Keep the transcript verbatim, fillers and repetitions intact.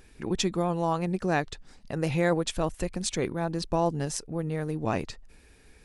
which had grown long in neglect, and the hair which fell thick and straight round his baldness, were nearly white.